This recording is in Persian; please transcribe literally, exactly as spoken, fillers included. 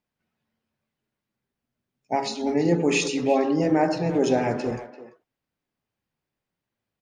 افزونهی پشتیبانی متن دو جهته